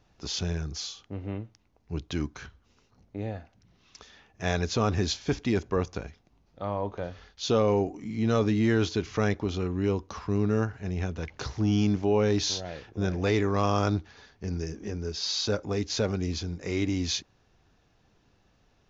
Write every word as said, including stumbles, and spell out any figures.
The Sands mm-hmm. with Duke. Yeah. And it's on his fiftieth birthday. Oh, okay. So, you know, the years that Frank was a real crooner and he had that clean voice. Right. And then right. later on in the in the se- late seventies and eighties,